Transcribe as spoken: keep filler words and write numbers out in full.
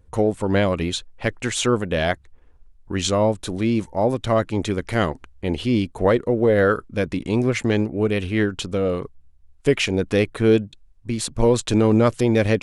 cold formalities, Hector Servadac resolved to leave all the talking to the Count, and he, quite aware that the Englishmen would adhere to the fiction that they could be supposed to know nothing that had